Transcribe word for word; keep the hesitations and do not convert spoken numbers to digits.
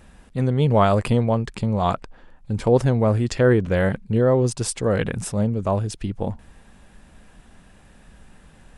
In the meanwhile came one to King Lot, and told him while he tarried there, Nero was destroyed and slain with all his people.